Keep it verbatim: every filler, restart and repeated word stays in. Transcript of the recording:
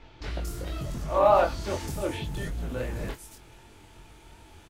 Oh, I feel so stupid like this.